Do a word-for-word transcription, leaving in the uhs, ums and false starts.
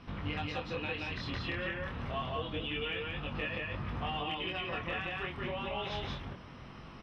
You have something nice and secure, uh, holding you in, okay? Uh, we do have our gap brake controls.